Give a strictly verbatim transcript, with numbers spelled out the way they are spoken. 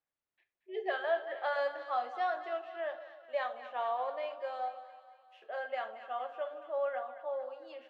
吃小料汁，呃，好像就是两勺那个是呃，两勺生抽，然后一